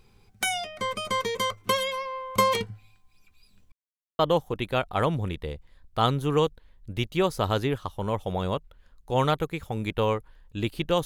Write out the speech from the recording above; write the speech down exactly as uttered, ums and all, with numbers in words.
দ্বাদশ শতিকাৰ আৰম্ভণিতে তাঞ্জোৰত দ্বিতীয় শাহাজীৰ শাসনৰ সময়ত কৰ্ণাটকী সংগীতৰ লিখিত